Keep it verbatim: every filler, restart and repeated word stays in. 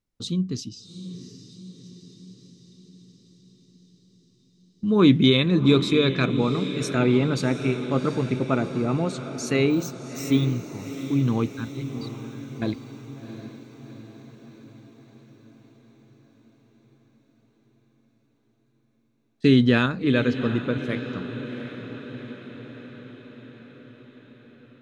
Muy bien, el dióxido de carbono está bien, o sea que otro puntico para ti. Vamos, seis, cinco. Uy, no voy tan lejos. Dale. Sí, ya, y la respondí perfecto.